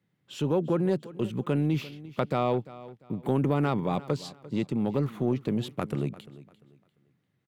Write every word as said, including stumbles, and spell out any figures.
سُہ گوٚو گۅڈنٮ۪تھ ازبکن نِش، پتہٕ آو گونڈوانا واپس، ییتہِ مۅغل فوج تٔمِس پتہٕ لٔگۍ۔